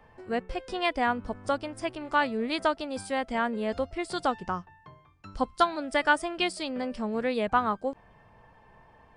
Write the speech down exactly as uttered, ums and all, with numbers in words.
웹해킹에 대한 법적인 책임과 윤리적인 이슈에 대한 이해도 필수적이다. 법적 문제가 생길 수 있는 경우를 예방하고